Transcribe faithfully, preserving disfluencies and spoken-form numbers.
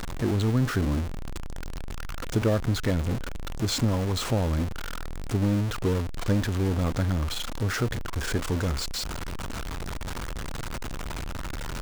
It was a wintry one. The darkness gathered, the snow was falling, the wind wailed plaintively about the house, or shook it with fitful gusts.